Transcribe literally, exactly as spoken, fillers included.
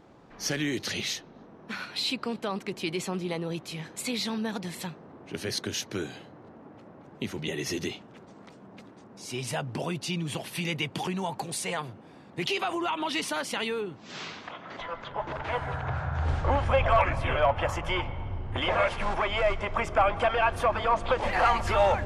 Salut, Trish. Je suis contente que tu aies descendu la nourriture. Ces gens meurent de faim. Je fais ce que je peux. Il faut bien les aider. Ces abrutis nous ont refilé des pruneaux en conserve. Mais qui va vouloir manger ça, sérieux? Ouvrez grand les yeux, Empire City. L'image que vous voyez a été prise par une caméra de surveillance Petit Ground Zero.